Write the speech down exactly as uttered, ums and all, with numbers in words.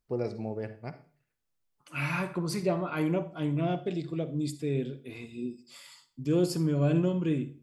puedas mover, ¿no? Ah, ¿cómo se llama? Hay una, hay una película, mister eh, Dios, se me va el nombre.